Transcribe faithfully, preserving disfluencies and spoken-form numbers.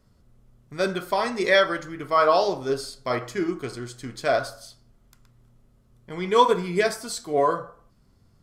And then to find the average, we divide all of this by two, because there's two tests. And we know that he has to score